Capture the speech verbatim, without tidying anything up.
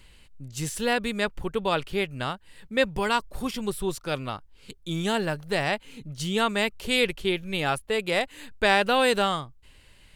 जिसलै बी में फुटबाल खेढनां, में बड़ा खुश मसूस करनां। इ'यां लगदा ऐ जि'यां में खेढ खेढने आस्तै गै पैदा होए दा आं।